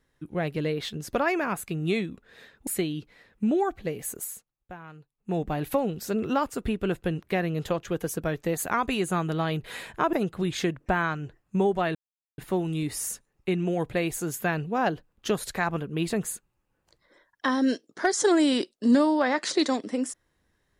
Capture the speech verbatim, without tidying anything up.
regulations. But I'm asking you to see more places ban mobile phones, and lots of people have been getting in touch with us about this. Abby is on the line. I think we should ban mobile phone use in more places than, well, just cabinet meetings. Um, personally, no, I actually don't think so.